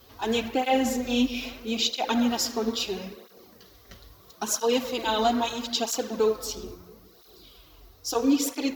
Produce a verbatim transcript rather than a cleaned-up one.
A některé z nich ještě ani neskončily. A svoje finále mají v čase budoucím. Jsou v nich skryté